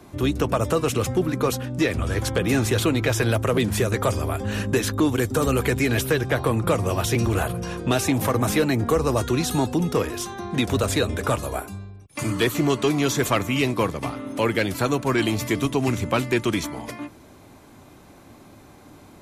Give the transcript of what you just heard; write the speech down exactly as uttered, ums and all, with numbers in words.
Gratuito para todos los públicos, lleno de experiencias únicas en la provincia de Córdoba. Descubre todo lo que tienes cerca con Córdoba Singular. Más información en córdoba turismo punto es. Diputación de Córdoba. Décimo Otoño Sefardí en Córdoba, organizado por el Instituto Municipal de Turismo.